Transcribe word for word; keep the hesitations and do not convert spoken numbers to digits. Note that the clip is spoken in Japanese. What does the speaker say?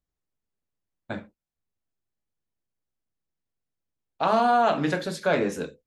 はい。ああ、めちゃくちゃ近いです。